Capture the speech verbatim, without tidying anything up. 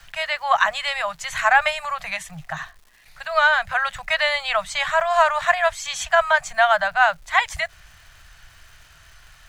좋게 되고 아니 되면 어찌 사람의 힘으로 되겠습니까? 그동안 별로 좋게 되는 일 없이 하루하루 할 일 없이 시간만 지나가다가 잘 지냈...